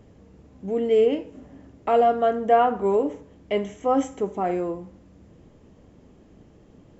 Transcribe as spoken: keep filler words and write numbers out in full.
Boon Lay Allamanda Grove and First Toa Payoh